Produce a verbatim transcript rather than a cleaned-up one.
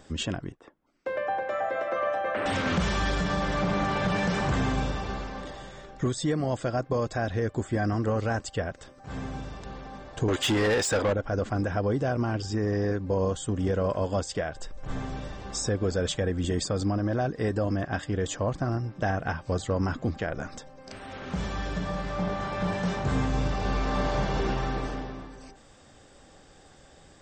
میشنوید. روسیه موافقت با طرح کوفی عنان را رد کرد. ترکیه استقرار پدافند هوایی در مرز با سوریه را آغاز کرد. سه گزارشگر ویژه سازمان ملل اعدام اخیر چهار تن در اهواز را محکوم کردند.